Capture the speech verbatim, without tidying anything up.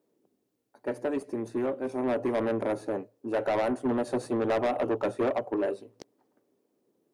Aquesta distinció és relativament recent, ja que abans només s'assimilava educació a col·legi.